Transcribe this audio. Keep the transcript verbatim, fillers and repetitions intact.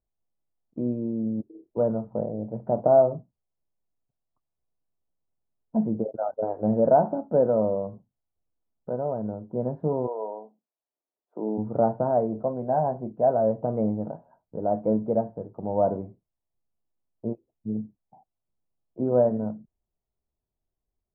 y bueno, fue rescatado. Así que no, no, no es de raza, pero, pero bueno, tiene su, sus razas ahí combinadas, así que a la vez también es de raza, de la que él quiera hacer como Barbie. Y, y, y bueno,